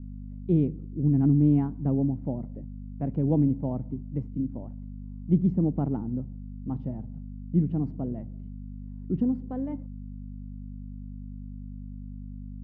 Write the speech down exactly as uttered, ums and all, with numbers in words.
e una nanomea da uomo forte, perché uomini forti, destini forti. Di chi stiamo parlando? Ma certo, di Luciano Spalletti. Luciano Spalletti